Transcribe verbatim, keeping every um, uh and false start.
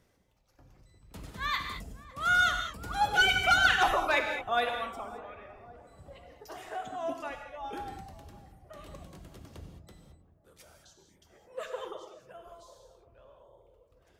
Ah! Ah! Oh my god! Oh my god! Oh, I don't want to talk about it. Oh my god. The backs will be torn. No, no, no.